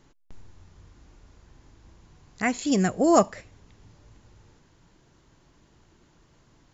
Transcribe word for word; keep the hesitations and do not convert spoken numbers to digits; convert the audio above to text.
афина ок